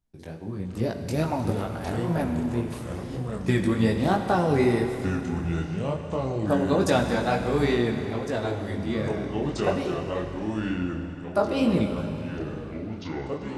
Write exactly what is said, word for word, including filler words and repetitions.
Diraguin dia dia emang beneran Iron Man Liv di dunia nyata Liv di dunia nyata kamu kamu jangan jangan raguin kamu jangan raguin dia kamu kamu jangan tapi jangan raguin tapi ini loh tapi